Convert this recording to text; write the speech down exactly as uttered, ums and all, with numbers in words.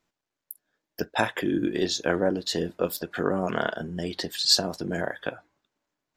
The pacu is a relative of the piranha and native to South America.